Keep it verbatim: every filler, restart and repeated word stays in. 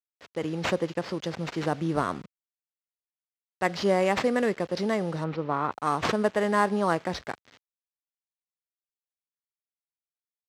kterým se teďka v současnosti zabývám. Takže já se jmenuji Kateřina Junghanzová a jsem veterinární lékařka.